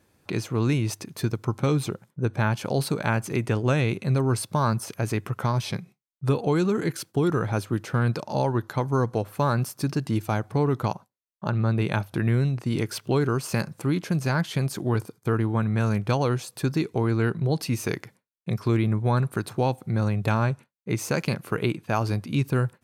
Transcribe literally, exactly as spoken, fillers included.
is released to the proposer. The patch also adds a delay in the response as a precaution. The Euler exploiter has returned all recoverable funds to the DeFi protocol. On Monday afternoon, the exploiter sent three transactions worth thirty-one million dollars to the Euler multisig, including one for twelve million D A I, a second for eight thousand Ether,